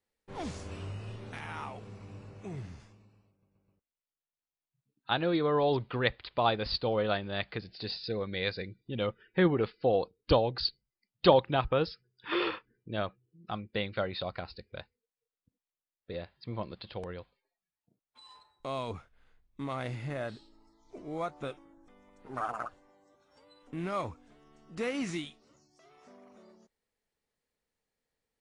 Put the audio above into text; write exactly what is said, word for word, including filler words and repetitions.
I know you were all gripped by the storyline there because it's just so amazing. You know, who would have thought dogs? Dog nappers? No, I'm being very sarcastic there. But yeah, let's move on to the tutorial. Oh, my head. What the... No, Daisy!